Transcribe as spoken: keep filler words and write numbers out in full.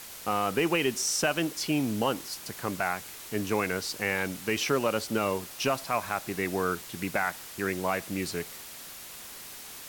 Uh, they waited seventeen months to come back and join us, and they sure let us know just how happy they were to be back hearing live music.